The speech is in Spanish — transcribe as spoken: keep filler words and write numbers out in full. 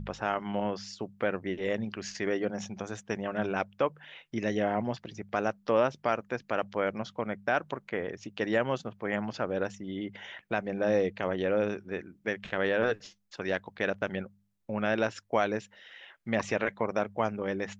pasábamos súper bien, inclusive yo en ese entonces tenía una laptop y la llevábamos principal a todas partes para podernos conectar, porque si queríamos nos podíamos saber así también la de Caballero de- de- del Caballero del Zodiaco, que era también una de las cuales me hacía recordar cuando él